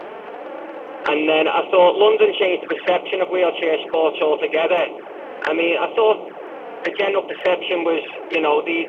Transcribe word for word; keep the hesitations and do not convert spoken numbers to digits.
And then I thought London changed the perception of wheelchair sports altogether. I mean, I thought the general perception was, you know, these